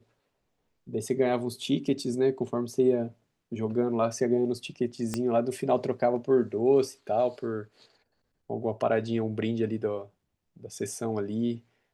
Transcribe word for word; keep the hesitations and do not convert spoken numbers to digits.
Daí você ganhava uns tickets, né? Conforme você ia jogando lá, você ia ganhando uns ticketzinhos lá, do final trocava por doce e tal, por alguma paradinha, um brinde ali do, da sessão ali.